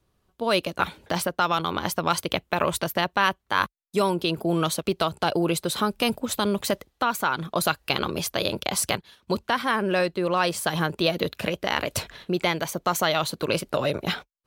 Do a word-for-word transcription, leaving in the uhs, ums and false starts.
poiketa tästä tavanomaista vastikeperustasta ja päättää jonkin kunnossapito- tai uudistushankkeen kustannukset tasan osakkeenomistajien kesken. Mutta tähän löytyy laissa ihan tietyt kriteerit, miten tässä tasajaossa tulisi toimia.